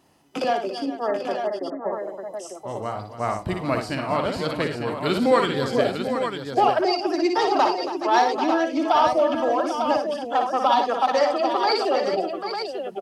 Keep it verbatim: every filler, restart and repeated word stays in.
Yeah, the keyboard is Oh, wow, wow. People might say, oh, that's just paperwork. But it's more than just that. It's more than just that. Well, I mean, because if you think about it, right, you, you file for a divorce, you have to provide your financial information.